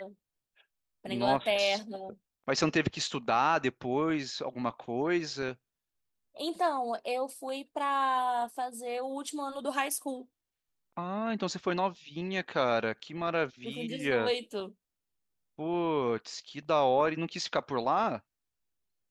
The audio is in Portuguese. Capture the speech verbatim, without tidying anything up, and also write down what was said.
para Inglaterra. Nossa. Mas você não teve que estudar depois alguma coisa? Então, eu fui para fazer o último ano do high school. Ah, então você foi novinha, cara. Que Fui com maravilha. dezoito. Putz, que da hora. E não quis ficar por lá?